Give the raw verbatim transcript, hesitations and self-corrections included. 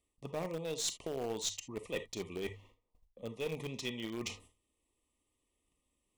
The Baroness paused reflectively, and then continued,